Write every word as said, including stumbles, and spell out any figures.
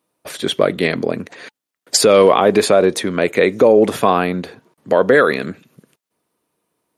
just by gambling. So I decided to make a gold find barbarian.